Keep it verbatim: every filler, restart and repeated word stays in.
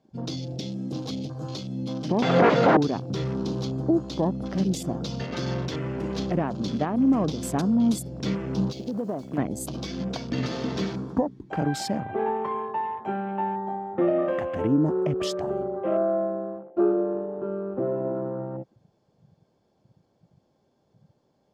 Pop kultura u Pop kariselu. Radnim danima od osamnaest do devetnaest. Pop karusel. Katarina Epstein.